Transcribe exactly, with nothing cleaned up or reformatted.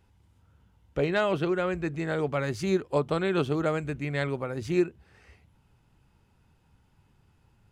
Peinado seguramente tiene algo para decir, Otonero seguramente tiene algo para decir.